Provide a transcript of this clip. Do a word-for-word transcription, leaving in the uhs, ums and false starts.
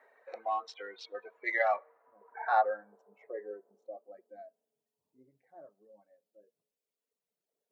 and monsters, or to figure out you know, patterns and triggers and stuff like that, you can kind of ruin it. But